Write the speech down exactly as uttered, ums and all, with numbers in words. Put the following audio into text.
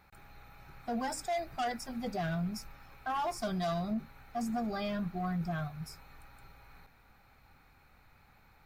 The western parts of the Downs are also known as the Lambourn Downs.